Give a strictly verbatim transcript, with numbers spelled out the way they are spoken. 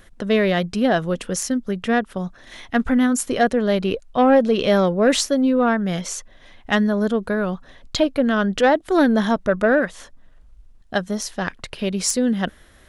the very idea of which was simply dreadful, and pronounced the other lady horridly ill, worse than you are, miss, and the little girl taken on dreadful in the hupper berth. Of this fact Katy soon had